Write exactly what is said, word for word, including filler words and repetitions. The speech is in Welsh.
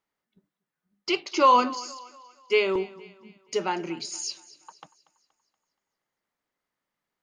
Dic Jones, Duw, Dyfan Rees.